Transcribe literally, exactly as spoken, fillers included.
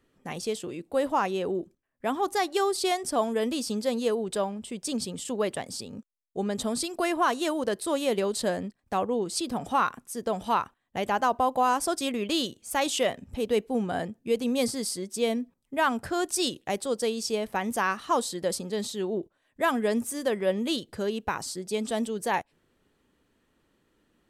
哪一些属于规划业务，然后再优先从人力行政业务中去进行数位转型。我们重新规划业务的作业流程，导入系统化、自动化，来达到包括收集履历、筛选、配对部门、约定面试时间，让科技来做这一些繁杂耗时的行政事务，让人资的人力可以把时间专注在